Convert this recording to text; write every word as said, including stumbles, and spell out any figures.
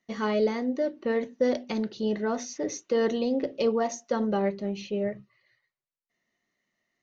The Highland, Perth and Kinross, Stirling e West Dunbartonshire.